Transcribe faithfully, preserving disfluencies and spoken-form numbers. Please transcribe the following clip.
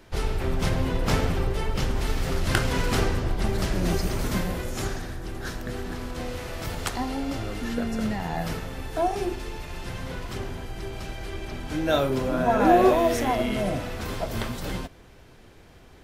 No way. No way.